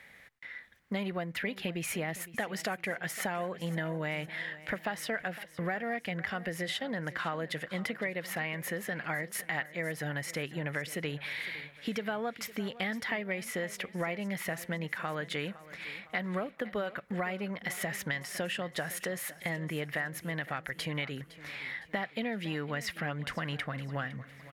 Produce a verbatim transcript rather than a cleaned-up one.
ninety-one point three K B C S. That was Doctor Asao Inoue, professor of rhetoric and composition in the College of Integrative Sciences and Arts at Arizona State University. He developed the anti-racist writing assessment ecology and wrote the book Writing Assessment, Social Justice and the Advancement of Opportunity. That interview was from twenty twenty-one.